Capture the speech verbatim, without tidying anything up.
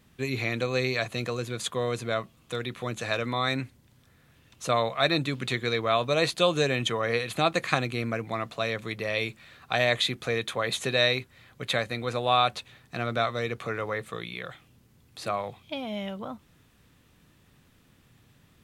pretty handily. I think Elizabeth's score was about thirty points ahead of mine. So I didn't do particularly well, but I still did enjoy it. It's not the kind of game I'd want to play every day. I actually played it twice today, which I think was a lot, and I'm about ready to put it away for a year. So. Yeah, well.